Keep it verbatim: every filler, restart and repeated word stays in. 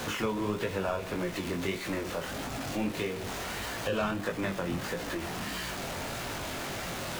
कुछ लोग रोज़े हिलाल कमेटी के देखने पर, उनके ऐलान करने पर ईद करते हैं।